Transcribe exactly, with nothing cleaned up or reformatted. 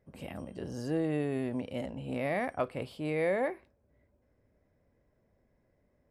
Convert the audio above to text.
Okay, let me just zoom in here. Okay, here.